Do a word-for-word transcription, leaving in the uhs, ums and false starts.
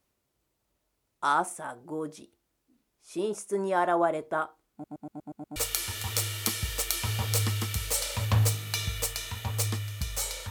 朝ごじ、寝室に現れた。